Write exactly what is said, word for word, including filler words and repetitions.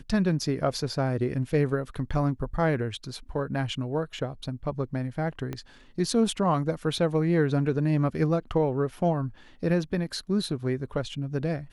tendency of society in favor of compelling proprietors to support national workshops and public manufactories is so strong that for several years, under the name of electoral reform, it has been exclusively the question of the day.